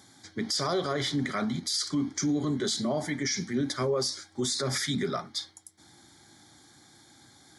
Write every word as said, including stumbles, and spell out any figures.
mit zahlreichen Granitskulpturen des norwegischen Bildhauers Gustav Vigeland.